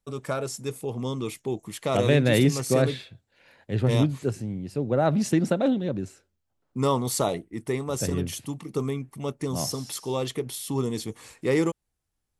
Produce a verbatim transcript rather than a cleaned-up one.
do cara se deformando aos poucos. Tá Cara, além vendo? É disso, tem uma isso que eu cena. acho. É, eu acho É, muito assim. Se eu gravo isso aí, não sai mais da minha cabeça. não, não sai. E tem É uma cena de terrível. estupro também com uma tensão Nossa. psicológica absurda nesse filme. E aí